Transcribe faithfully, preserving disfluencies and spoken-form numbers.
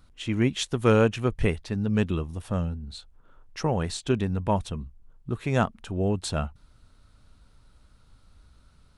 She reached the verge of a pit in the middle of the ferns. Troy stood in the bottom, looking up towards her.